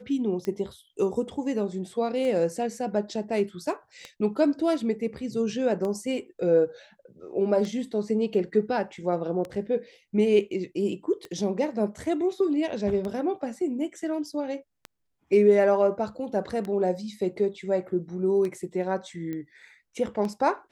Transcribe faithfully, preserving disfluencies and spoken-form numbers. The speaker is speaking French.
copines, on s'était res retrouvées dans une soirée, heu, salsa, bachata et tout ça. Donc comme toi, je m'étais prise au jeu à danser, heu, on m'a juste enseigné quelques pas, tu vois? Vraiment très peu. Mais et et écoute, j'en garde un très bon souvenir. J'avais vraiment passé une excellente soirée. Et beh, alors, heu, par contre, après, bon, la vie fait que, tu vois, avec le boulot et cetera, tu tu y repenses pas.